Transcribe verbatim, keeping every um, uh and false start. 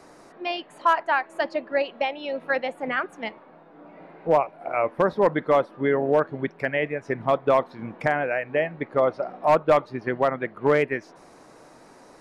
Makes Hot Docs such a great venue for this announcement? Well, uh, first of all, because we're working with Canadians in hot dogs in Canada, and then because hot dogs is one of the greatest